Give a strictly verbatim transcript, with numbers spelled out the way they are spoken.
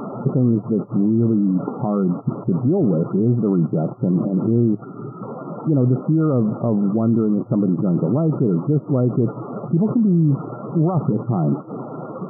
the things that's really hard to deal with is the rejection and is, you know, the fear of, of wondering if somebody's going to like it or dislike it. People can be rough at times.